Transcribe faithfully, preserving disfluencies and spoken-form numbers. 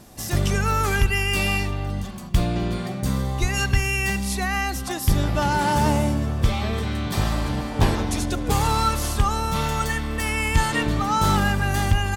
Security, give me a chance to survive. I'm just a poor soul in the unemployment.